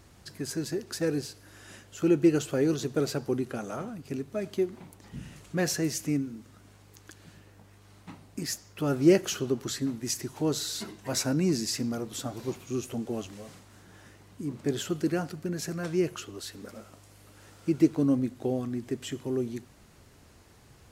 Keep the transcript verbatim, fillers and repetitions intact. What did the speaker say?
Και ξέρεις, σου λέει πήγα στο Αΐρο, σε πέρασα πολύ καλά και λοιπά και μέσα στην, στο αδιέξοδο που δυστυχώς βασανίζει σήμερα τους ανθρώπους που ζουν στον κόσμο. Οι περισσότεροι άνθρωποι είναι σε ένα αδιέξοδο σήμερα, είτε οικονομικών, είτε ψυχολογικών,